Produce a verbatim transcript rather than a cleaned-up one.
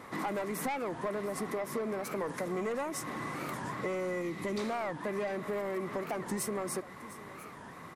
analizado cuál es la situación de las comarcas mineras, eh, con una pérdida de empleo importantísima.